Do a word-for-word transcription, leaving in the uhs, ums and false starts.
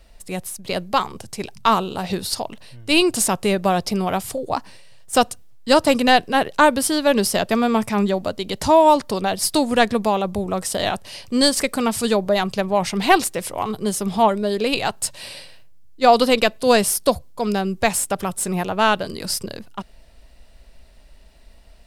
hastighetsbredband till alla hushåll. Mm. Det är inte så att det är bara till några få. Så att jag tänker när, när arbetsgivare nu säger att ja, men man kan jobba digitalt och när stora globala bolag säger att ni ska kunna få jobba egentligen var som helst ifrån, ni som har möjlighet. Ja, då tänker jag att då är Stockholm den bästa platsen i hela världen just nu. Att